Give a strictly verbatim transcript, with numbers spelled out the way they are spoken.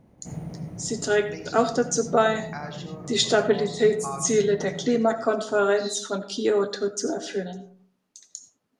Sie trägt auch dazu bei, die Stabilitätsziele der Klimakonferenz von Kyoto zu erfüllen.